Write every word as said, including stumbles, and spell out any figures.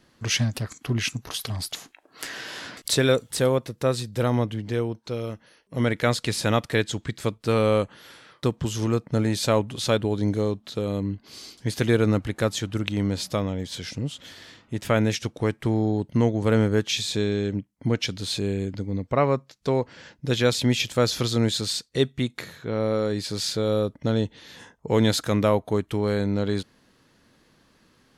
нарушение на тяхното лично пространство. Цяля, цялата тази драма дойде от а, Американския сенат, където се опитват да, да позволят, нали, сайдлоудинга от а, инсталирана апликация от други места, нали, всъщност. И това е нещо, което от много време вече се мъчат да, се, да го направят. То, даже аз си мисля, че това е свързано и с Epic а, и с а, нали, ония скандал, който е, нали,